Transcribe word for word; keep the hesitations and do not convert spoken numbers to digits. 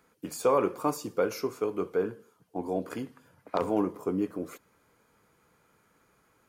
Il sera le principal chauffeur d'Opel en Grand Prix avant le premier conflit.